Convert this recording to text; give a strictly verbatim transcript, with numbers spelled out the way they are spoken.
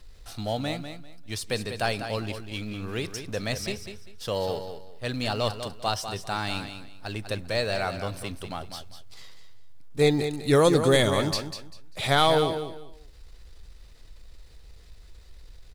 moment, you spend the time only in read the message, so help me a lot to pass the time a little better and don't think too much. Then you're on the ground. How